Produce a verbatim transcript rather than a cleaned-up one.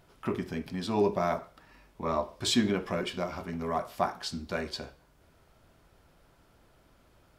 Crooked thinking is all about, well, pursuing an approach without having the right facts and data.